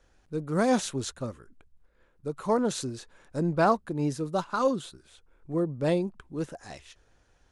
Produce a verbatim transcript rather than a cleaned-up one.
The grass was covered. The cornices and balconies of the houses were banked with ashes.